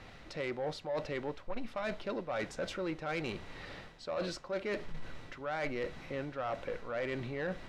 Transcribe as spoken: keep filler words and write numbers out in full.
table, small table, twenty-five kilobytes. That's really tiny. So I'll just click it, drag it, and drop it right in here.